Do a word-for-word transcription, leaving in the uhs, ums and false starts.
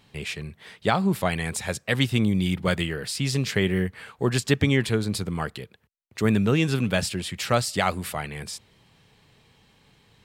Nation, Yahoo Finance has everything you need, whether you're a seasoned trader or just dipping your toes into the market. Join the millions of investors who trust Yahoo Finance.